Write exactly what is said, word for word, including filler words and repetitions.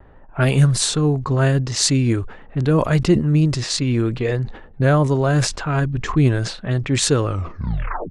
I am so glad to see you, and oh, I didn't mean to see you again. Now the last tie between us, and Drusilla.